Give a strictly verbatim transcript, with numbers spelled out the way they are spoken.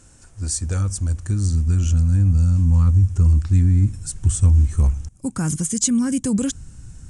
заседават сметка за задържане на млади, талантливи, способни хора. Оказва се, че младите обръщат